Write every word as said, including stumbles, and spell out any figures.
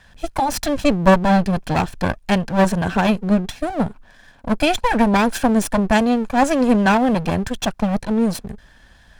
He constantly bubbled with laughter and was in a high good humor, occasional remarks from his companion causing him now and again to chuckle with amusement.